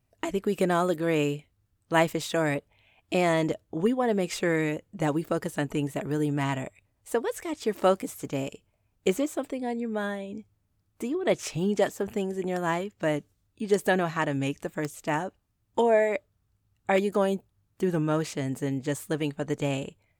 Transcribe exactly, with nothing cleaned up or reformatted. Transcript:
I think we can all agree life is short, and we want to make sure that we focus on things that really matter. So what's got your focus today? Is there something on your mind? Do you want to change up some things in your life, but you just don't know how to make the first step? Or are you going through the motions and just living for the day,